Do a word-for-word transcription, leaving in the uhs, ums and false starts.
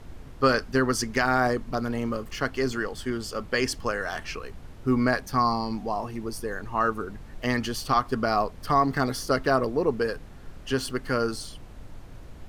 but there was a guy by the name of Chuck Israels, who's a bass player actually, who met Tom while he was there in Harvard, and just talked about Tom kind of stuck out a little bit just because